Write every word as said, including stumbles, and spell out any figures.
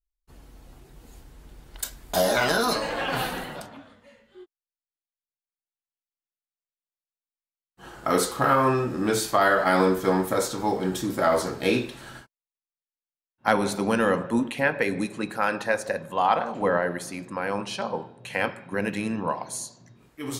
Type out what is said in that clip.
I was crowned Miss Fire Island Film Festival in two thousand eight. I was the winner of Boot Camp, a weekly contest at Vlada, where I received my own show, Camp Grenadine Ross. It was